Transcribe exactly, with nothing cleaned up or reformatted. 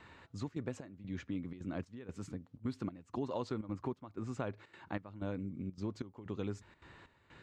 so viel besser in Videospielen gewesen als wir. Das ist eine, müsste man jetzt groß ausführen, wenn man es kurz macht. Es ist halt einfach eine, ein soziokulturelles